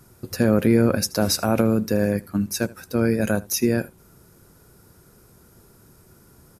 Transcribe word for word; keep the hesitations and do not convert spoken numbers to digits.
Teorio estas aro de konceptoj racie